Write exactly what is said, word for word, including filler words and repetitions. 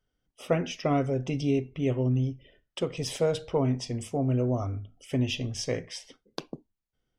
French driver Didier Pironi took his first points in Formula One, finishing sixth.